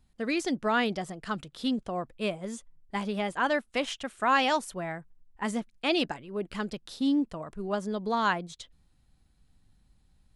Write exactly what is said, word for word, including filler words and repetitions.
The reason Brian doesn't come to Kingthorpe is that he has other fish to fry elsewhere, as if anybody would come to Kingthorpe who wasn't obliged.